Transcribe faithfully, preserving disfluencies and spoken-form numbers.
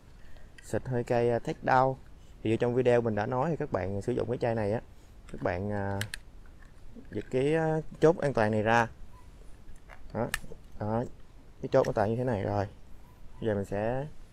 xịt hơi cay Takedown. Thì trong video mình đã nói thì các bạn sử dụng cái chai này á, các bạn giật cái chốt an toàn này ra. Đó, đó, cái chốt an toàn như thế này rồi. Giờ mình sẽ